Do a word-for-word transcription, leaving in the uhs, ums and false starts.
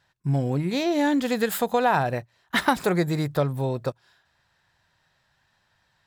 Mogli e angeli del focolare, altro che diritto al voto.